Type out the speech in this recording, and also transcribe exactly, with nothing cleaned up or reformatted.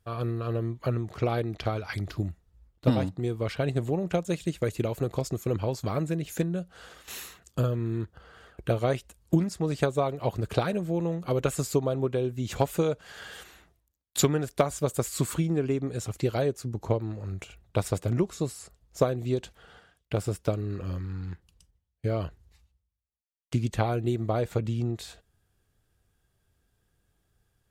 an, an, einem, an einem kleinen Teil Eigentum. Da mhm. reicht mir wahrscheinlich eine Wohnung tatsächlich, weil ich die laufenden Kosten von einem Haus wahnsinnig finde. Ähm, da reicht uns, muss ich ja sagen, auch eine kleine Wohnung. Aber das ist so mein Modell, wie ich hoffe, zumindest das, was das zufriedene Leben ist, auf die Reihe zu bekommen. Und das, was dann Luxus sein wird, dass es dann, ähm, ja, digital nebenbei verdient.